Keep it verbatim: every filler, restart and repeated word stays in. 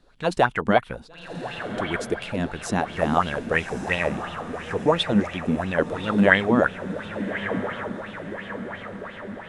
Just after breakfast, to which the camp had sat down at break of day, the horse hunters began their preliminary work.